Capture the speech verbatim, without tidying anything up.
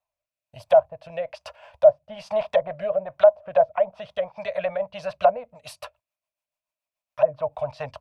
Ich dachte zunächst, dass dies nicht der gebührende Platz für das einzig denkende Element dieses Planeten ist. Also konzentriere